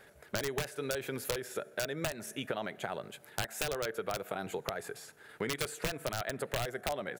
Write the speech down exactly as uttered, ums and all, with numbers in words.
Many Western nations face an immense economic challenge, accelerated by the financial crisis. We need to strengthen our enterprise economies